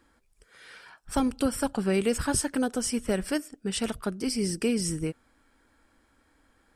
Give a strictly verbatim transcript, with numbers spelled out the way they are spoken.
Tameṭṭut taqbaylit xas akken aṭas i terfed, maca lqedd-is yezga yezdi.